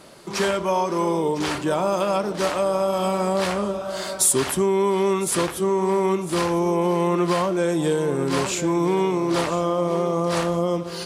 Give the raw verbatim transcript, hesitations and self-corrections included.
که بارو میگردم ستون ستون دنباله نشونم